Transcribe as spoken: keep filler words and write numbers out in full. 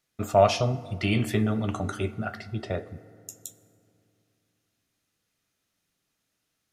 Forschung, Ideenfindung und konkreten Aktivitäten.